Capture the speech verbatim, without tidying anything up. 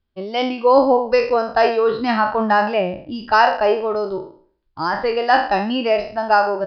ಎಲ್ಲೆಲ್ಲಿಗೋ ಹೋಗಬೇಕು ಅಂತ ಯೋಚನೆ ಹಾಕೊಂಡಾಗಲೇ ಈ ಕಾರ್ ಕೈಗೊಡೋದು. ಆಸೆಗೆಲ್ಲ ತಣ್ಣೀರು ಎರಚ್ದಂಗೆ ಆಗೋಗುತ್ತೆ.